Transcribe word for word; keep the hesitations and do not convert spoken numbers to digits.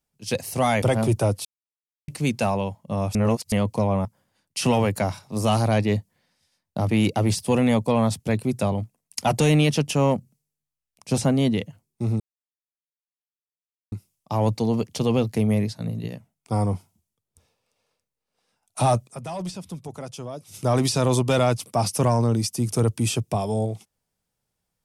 že thrive. Prekvitať. Prekvitalo uh, rostne okolo človeka v záhrade, aby, aby stvorené okolo nás prekvitalo. A to je niečo, čo, čo sa nedieje. Mm-hmm. Alebo to, čo do veľkej miery sa nedieje. Áno. A, a dalo by sa v tom pokračovať? Dali by sa rozoberať pastorálne listy, ktoré píše Pavol?